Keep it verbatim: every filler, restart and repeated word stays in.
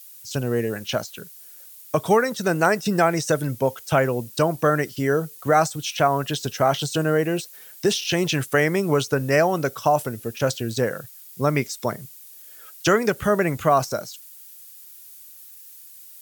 incinerator in Chester. According to the nineteen ninety-seven book titled Don't Burn It Here, Grassroots Challenges to Trash Incinerators, this change in framing was the nail in the coffin for Chester's heir. Let me explain. During the permitting process,